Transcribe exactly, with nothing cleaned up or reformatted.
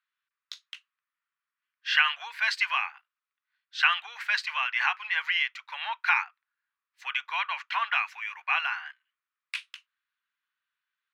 Shango Festival. Shango Festival dey happen every year to comot cap for the god of thunder for Yoruba land.